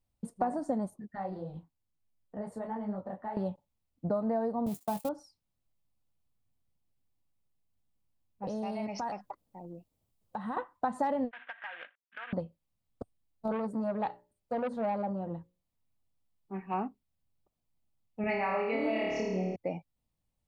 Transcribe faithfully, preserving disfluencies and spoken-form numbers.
Mis pasos en esta calle resuenan en otra calle. ¿Dónde oigo mis pasos? Pasar en Eh, esta pa- calle. ajá, pasar en esta calle. ¿Dónde? Solo es niebla, solo es real la niebla. Ajá. Venga, voy yo con el siguiente.